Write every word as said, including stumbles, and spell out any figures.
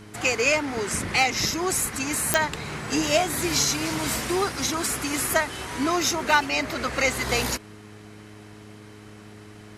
Queremos é justiça e exigimos do, justiça no julgamento do presidente.